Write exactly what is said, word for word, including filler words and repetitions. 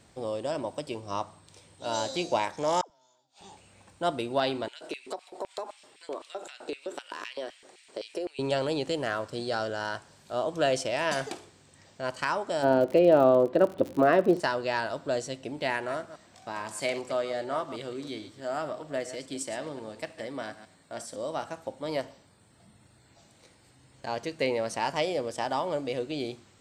người, đó là một cái trường hợp à, chiếc quạt nó nó bị quay mà nó kêu cốc cốc cốc, nó rất là kêu rất là lạ nha. Thì cái nguyên nhân nó như thế nào thì giờ là uh, Út Lê sẽ uh, tháo cái cái, uh, cái nóc chụp máy phía sau ra, là Út Lê sẽ kiểm tra nó và xem coi uh, nó bị hư cái gì đó, và Út Lê sẽ chia sẻ với mọi người cách để mà uh, sửa và khắc phục nó nha. Rồi trước tiên thì bà xã thấy, bà xã đoán nó bị hư cái gì?